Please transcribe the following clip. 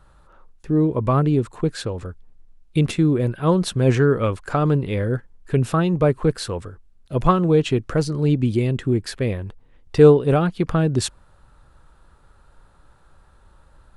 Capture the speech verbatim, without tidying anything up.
through a body of quicksilver into an ounce measure of common air confined by quicksilver, upon which it presently began to expand, till it occupied the